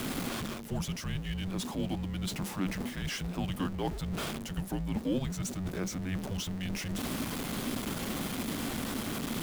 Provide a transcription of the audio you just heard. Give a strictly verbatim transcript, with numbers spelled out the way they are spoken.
Forza TransUnion has called on the Minister for Education, Hildegard Knudsen, to confirm that all existing S N A posts in mainstream